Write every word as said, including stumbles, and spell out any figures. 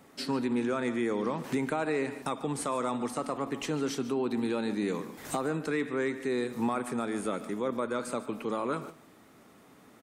unu de milioane de euro, din care acum s-au rambursat aproape cincizeci și două de milioane de euro. Avem trei proiecte mari finalizate. E vorba de axa culturală,